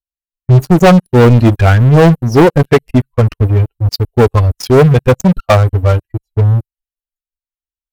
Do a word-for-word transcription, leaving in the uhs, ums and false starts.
Insgesamt wurden die Daimyo so effektiv kontrolliert und zur Kooperation mit der Zentralgewalt gezwungen.